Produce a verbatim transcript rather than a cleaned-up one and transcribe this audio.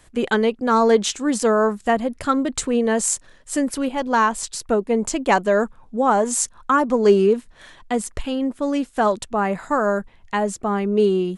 the unacknowledged reserve that had come between us since we had last spoken together was, I believe, as painfully felt by her as by me.